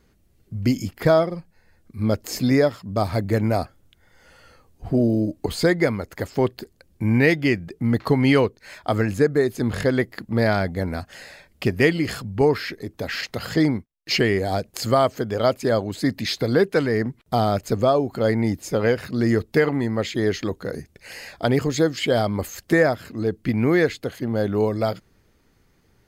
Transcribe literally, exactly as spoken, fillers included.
בעיקר מצליח בהגנה. הוא עושה גם התקפות נגד מקומיות, אבל זה בעצם חלק מההגנה. כדי לכבוש את השטחים שהצבא הפדרציה הרוסית תשתלט עליהם, הצבא האוקראיני יצטרך ליותר ממה שיש לו כעת. אני חושב שהמפתח לפינוי השטחים האלו, או